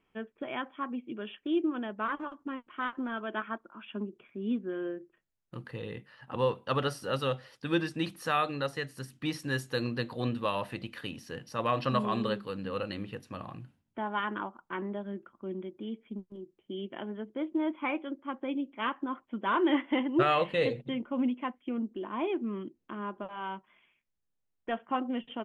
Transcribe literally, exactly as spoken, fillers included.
Das, zuerst habe ich es überschrieben und er war auch mein Partner, aber da hat es auch schon gekriselt. Okay. Aber, aber das, also, du würdest nicht sagen, dass jetzt das Business dann der Grund war für die Krise. Es waren schon noch andere Nee, Gründe, oder nehme ich jetzt mal an? da waren auch andere Gründe, definitiv. Also das Business hält uns tatsächlich gerade noch zusammen. Ah, okay. Jetzt in Kommunikation bleiben, aber das konnten wir schon